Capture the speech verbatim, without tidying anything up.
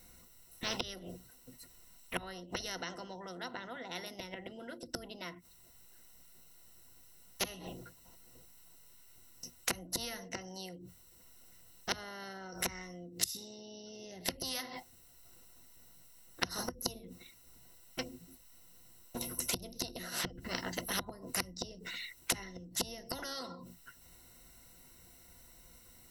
Hai đều. Rồi bây giờ bạn còn một lượt đó, bạn đố lẹ lên nè, rồi đi mua nước cho tôi đi nè. Ê, càng chia càng nhiều. Ờ, càng chia phép chia à, không phép chia thì nhân chia không, càng chia càng chia con đường.